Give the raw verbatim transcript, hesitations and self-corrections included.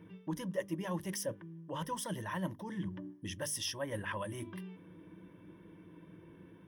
وتبدأ تبيع وتكسب، وهتوصل للعالم كله مش بس الشوية اللي حواليك.